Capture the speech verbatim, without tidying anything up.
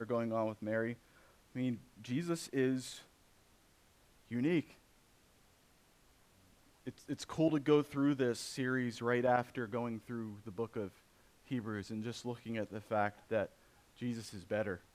are going on with Mary. I mean, Jesus is unique. It's it's cool to go through this series right after going through the book of Hebrews and just looking at the fact that Jesus is better.